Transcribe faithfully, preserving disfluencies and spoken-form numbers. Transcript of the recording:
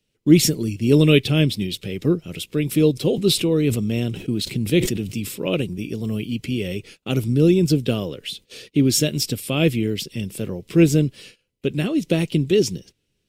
Recently, the Illinois Times newspaper, out of Springfield, told the story of a man who was convicted of defrauding the Illinois E P A out of millions of dollars. He was sentenced to five years in federal prison, but now he's back in business.